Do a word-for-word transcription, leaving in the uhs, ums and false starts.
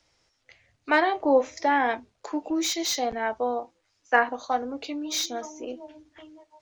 منم گفتم کو گوش شنوا، زهرا خانومو که می‌شناسی.